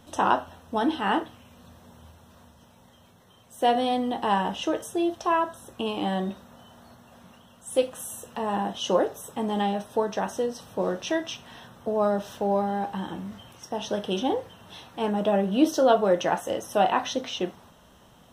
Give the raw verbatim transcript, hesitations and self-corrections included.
top, one hat, seven uh, short sleeve tops, and six uh, shorts, and then I have four dresses for church or for um, special occasion. And my daughter used to love wear dresses, so I actually should